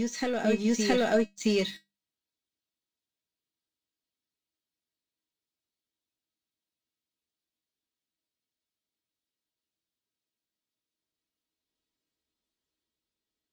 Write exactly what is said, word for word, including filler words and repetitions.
ريفيوز حلوة قوي ريفيوز حلوة قوي كتير.